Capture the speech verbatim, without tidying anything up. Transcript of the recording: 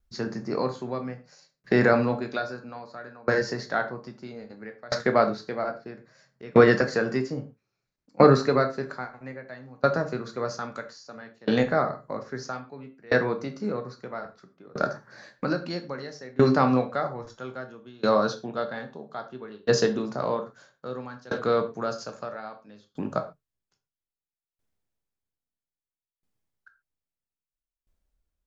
चलती थी। और सुबह में फिर हम लोग की क्लासेस नौ साढ़े नौ बजे से स्टार्ट होती थी ब्रेकफास्ट के बाद, उसके बाद फिर एक बजे तक चलती थी, और उसके बाद फिर खाने का टाइम होता था, फिर उसके बाद शाम का समय खेलने का, और फिर शाम को भी प्रेयर होती थी, और उसके बाद छुट्टी होता था। मतलब कि एक बढ़िया शेड्यूल था हम लोग का हॉस्टल का, जो भी स्कूल का कहें तो काफी बढ़िया शेड्यूल था, और रोमांचक पूरा सफर रहा अपने स्कूल का।